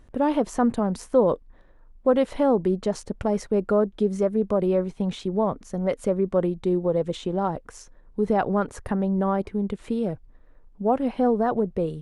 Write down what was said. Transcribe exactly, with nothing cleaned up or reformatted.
But I have sometimes thought, what if hell be just a place where God gives everybody everything she wants and lets everybody do whatever she likes, without once coming nigh to interfere? What a hell that would be!